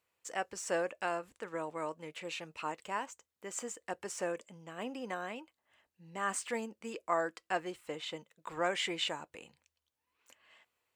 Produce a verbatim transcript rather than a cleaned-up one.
This episode of the Real World Nutrition Podcast. This is episode ninety-nine, Mastering the Art of Efficient Grocery Shopping.